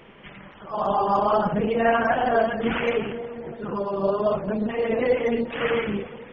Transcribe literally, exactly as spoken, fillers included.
آه يا أبي تهمتي